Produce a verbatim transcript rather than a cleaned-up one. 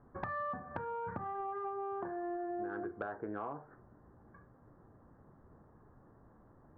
Now I'm just backing off.